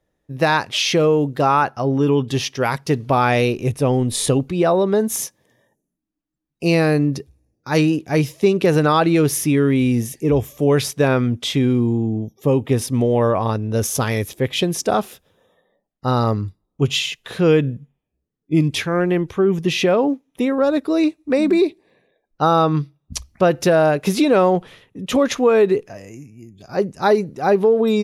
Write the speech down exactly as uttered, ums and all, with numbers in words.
that show got a little distracted by its own soapy elements. And I I think as an audio series, it'll force them to focus more on the science fiction stuff, um, which could in turn improve the show, theoretically, maybe. Um, but uh, because, you know, Torchwood, I, I, I've always